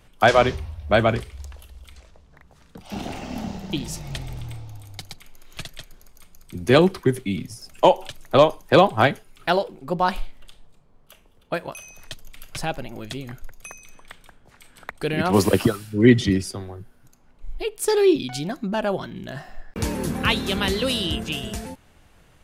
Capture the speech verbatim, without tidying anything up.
Bye, buddy. Bye, buddy. Easy. Dealt with ease. Oh, hello, hello, hi. Hello, goodbye. Wait, what? What's happening with you? Good enough? It was like a Luigi, someone. It's a Luigi, number one. I am a Luigi.